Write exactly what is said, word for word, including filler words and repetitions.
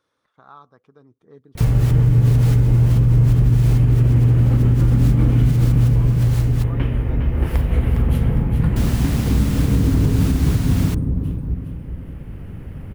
في قعدة كده نتقابل